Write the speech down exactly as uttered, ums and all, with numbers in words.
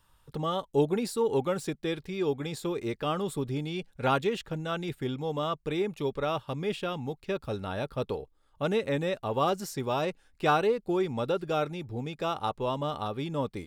માં ઓગણીસો ઓગણસિત્તેરથી ઓગણીસો એકાણું સુધીની રાજેશ ખન્નાની ફિલ્મોમાં પ્રેમ ચોપરા હંમેશા મુખ્ય ખલનાયક હતો અને એને અવાઝ સિવાય ક્યારેય કોઈ મદદગારની ભૂમિકા આપવામાં આવી નહોતી.